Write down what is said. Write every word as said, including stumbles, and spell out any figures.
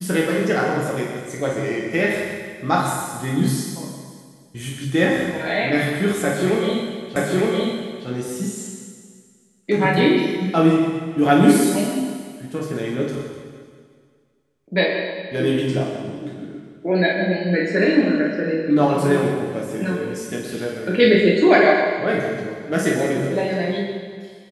Il ne serait pas dire, attends, ça va c'est quoi? C'est Terre, Mars, Vénus, Jupiter, ouais. Mercure, Saturne, oui. Saturne, oui. J'en ai six. Uranus. Ah oui, Uranus. Oui. Plutôt, est-ce qu'il y en a une autre? Ben. Il y en a huit là. On a, on a le soleil ou on a le soleil? Non, le soleil, on ne peut pas. C'est le système solaire. Ok, mais c'est tout alors? Ouais, exactement. Là, c'est bon. Là, il y en a huit.